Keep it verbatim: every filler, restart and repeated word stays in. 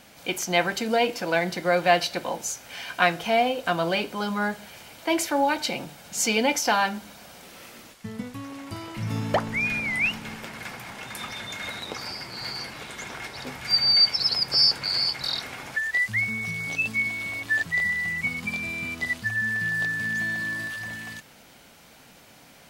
It's never too late to learn to grow vegetables. I'm Kay, I'm a late bloomer. Thanks for watching. See you next time.